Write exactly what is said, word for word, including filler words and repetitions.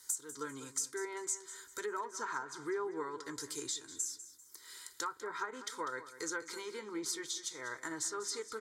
learning experience, but it also has real-world implications. Doctor Heidi Twork is our Canadian Research Chair and Associate